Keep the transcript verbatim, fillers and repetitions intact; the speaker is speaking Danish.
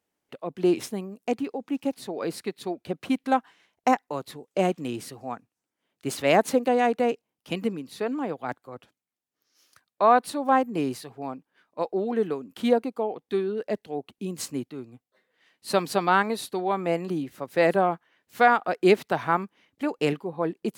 Oplæsningen af de obligatoriske to kapitler af Otto er et næsehorn. Desværre, tænker jeg i dag, kendte min søn mig jo ret godt. Otto var et næsehorn, og Ole Lund Kirkegaard døde af druk i en snedynge. Som så mange store mandlige forfattere, før og efter ham, blev alkohol et